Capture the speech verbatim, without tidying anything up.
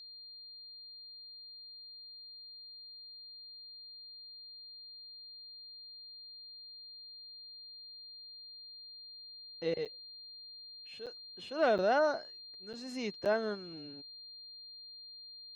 Eh, yo, yo la verdad, no sé si están